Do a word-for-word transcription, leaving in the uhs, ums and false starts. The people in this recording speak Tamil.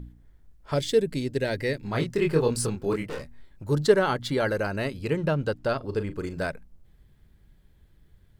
ஹர்ஷருக்கு எதிராக மைத்திரக வம்சம் போரிட குர்ஜரா ஆட்சியாளரான இரண்டாம் தத்தா உதவி புரிந்தார்.